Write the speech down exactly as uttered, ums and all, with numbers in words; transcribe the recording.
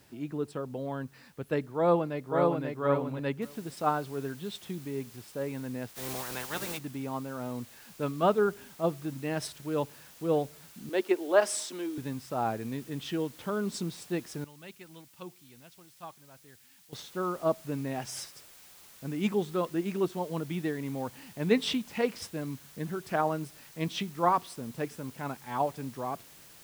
The eaglets are born, but they grow and they grow and they grow, and when they get to the size where they're just too big to stay in the nest anymore and they really need to be on their own, the mother of the nest will will make it less smooth inside, and, and she'll turn some sticks and it'll make it a little pokey, and that's what it's talking about there. Will stir up the nest, and the eagles don't. The eaglets won't want to be there anymore. And then she takes them in her talons and she drops them, takes them kind of out and drops